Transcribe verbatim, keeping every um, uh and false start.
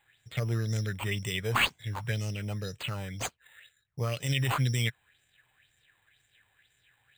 You probably remember Jay Davis, who's been on a number of times. Well, in addition to being